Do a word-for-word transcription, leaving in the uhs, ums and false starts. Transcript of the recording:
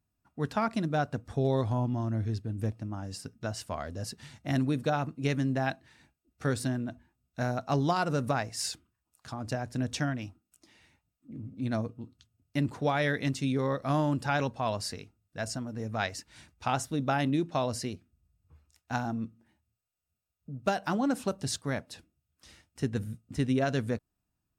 We're talking about the poor homeowner who's been victimized thus far. That's, and we've got, given that person uh, a lot of advice. Contact an attorney. You know, inquire into your own title policy. That's some of the advice. Possibly buy a new policy. Um, but I want to flip the script to the to the other victim.